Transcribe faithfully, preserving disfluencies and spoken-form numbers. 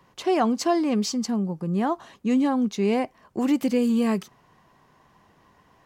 최영철님 신청곡은요. 윤형주의 우리들의 이야기.